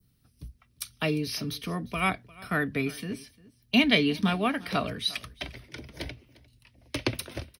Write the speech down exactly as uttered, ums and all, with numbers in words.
I used some store-bought card bases, and I used my watercolors.